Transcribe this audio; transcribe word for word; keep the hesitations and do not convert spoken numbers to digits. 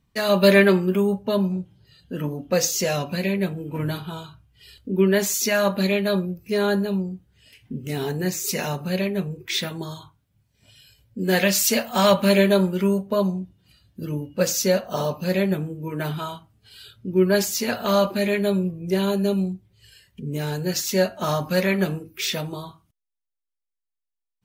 आभरणं रूपं रूपस्याभरणं गुणः गुणस्याभरणं ज्ञानं ज्ञानस्याभरणं क्षमा। नरस्य आभरणं रूपं रूपस्य आभरणं गुणः गुणस्य आभरणं ज्ञानं ज्ञानस्य आभरणं क्षमा।